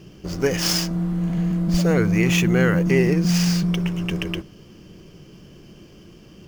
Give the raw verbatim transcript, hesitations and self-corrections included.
is this. So the Ishimura is